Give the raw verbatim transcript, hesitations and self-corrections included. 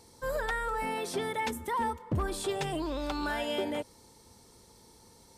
Where should I stop pushing my energy?